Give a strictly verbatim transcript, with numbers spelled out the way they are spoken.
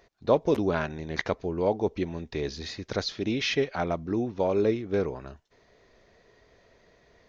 Dopo due anni nel capoluogo piemontese si trasferisce alla Blue Volley Verona.